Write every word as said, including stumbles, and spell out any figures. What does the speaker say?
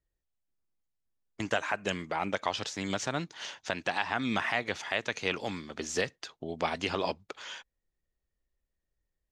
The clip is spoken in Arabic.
انت لحد ما يبقى عندك عشر سنين مثلا، فانت اهم حاجه في حياتك هي الام بالذات وبعديها الاب.